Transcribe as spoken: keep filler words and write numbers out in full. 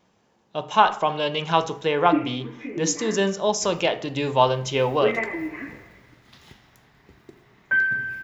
Apart from learning how to play rugby, the students also get to do volunteer work.